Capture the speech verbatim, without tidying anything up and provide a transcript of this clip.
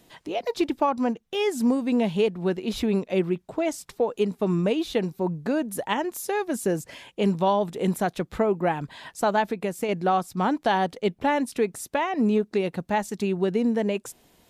The Energy Department is moving ahead with issuing a request for information for goods and services involved in such a program. South Africa said last month that it plans to expand nuclear capacity within the next